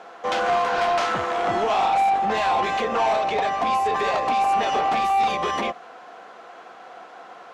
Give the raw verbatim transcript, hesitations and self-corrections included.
Ross, now we can all get a piece of it. Peace never P C, but people